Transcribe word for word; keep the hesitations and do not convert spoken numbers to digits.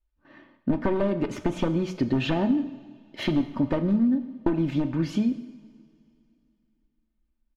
Mes collègues spécialistes de Jeanne, Philippe Contamine, Olivier Bouzy,